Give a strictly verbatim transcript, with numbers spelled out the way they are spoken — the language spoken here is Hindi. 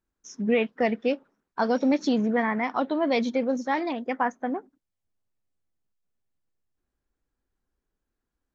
ग्रेट करके, अगर तुम्हें चीजी बनाना है। और तुम्हें वेजिटेबल्स डालने हैं क्या पास्ता में?